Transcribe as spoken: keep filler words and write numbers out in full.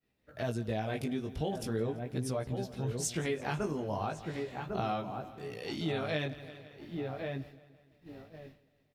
As a dad, I can do the pull through, and so I can just pull straight out of the lot. Um, you know, and you know, and you know, and